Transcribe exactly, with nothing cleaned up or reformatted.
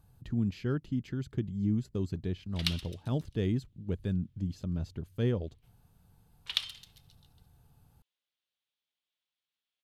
to ensure teachers could use those additional mental health days within the semester failed.